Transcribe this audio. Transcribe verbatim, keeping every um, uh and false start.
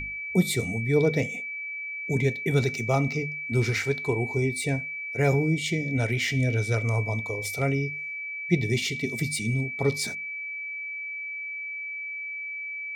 У цьому бюлетені уряд і великі банки дуже швидко рухаються, реагуючи на рішення Резервного банку Австралії підвищити офіційну процентну